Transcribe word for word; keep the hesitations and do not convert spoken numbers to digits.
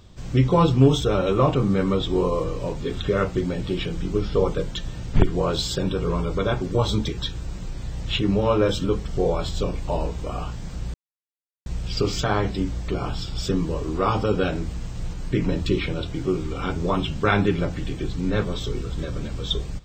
Because most, uh, a lot of members were of the sclera pigmentation, people thought that it was centered around her, but that wasn't it. She more or less looked for a sort of uh, society class symbol rather than pigmentation, as people had once branded Lapidity. It's never so. It was never, never so.